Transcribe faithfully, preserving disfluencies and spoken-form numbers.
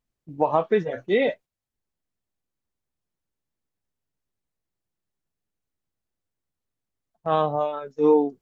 वहां पे जाके हाँ हाँ, जो